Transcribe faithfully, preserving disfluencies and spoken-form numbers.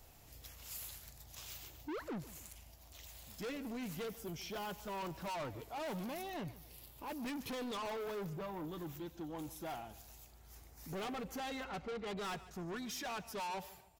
Did we get some shots on target? Oh man, I do tend to always go a little bit to one side. But I'm going to tell you, I think I got three shots off